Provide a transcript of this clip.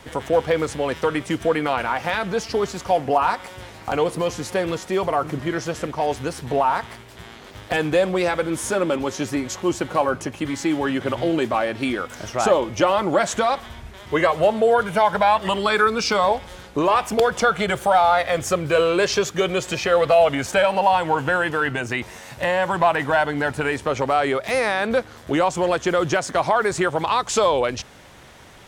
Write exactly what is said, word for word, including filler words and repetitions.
for four payments of only thirty-two forty-nine. I have this choice is called black. I know it's mostly stainless steel, but our computer system calls this black. And then we have it in cinnamon, which is the exclusive color to Q V C, where you can only buy it here. That's right. So, John, rest up. We got one more to talk about a little later in the show. Lots more turkey to fry and some delicious goodness to share with all of you. Stay on the line. We're very, very busy. Everybody grabbing their today's special value. And we also want to let you know Jessica Hart is here from OXO. And